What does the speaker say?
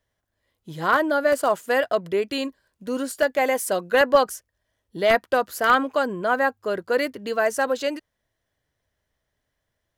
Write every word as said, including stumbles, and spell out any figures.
ह्या नव्या सॉफ्टवॅर अपडेटीन दुरुस्त केले सगळे बग्स. लॅपटॉप सामको नव्या करकरीत डिव्हायसाभशेन दिसता.